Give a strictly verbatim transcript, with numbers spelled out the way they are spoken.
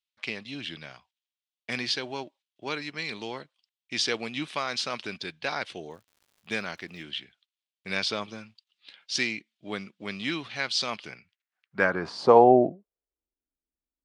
can't use you now. And he said, well, what do you mean, Lord? He said, when you find something to die for, then I can use you. Isn't that something? See, when when you have something that is so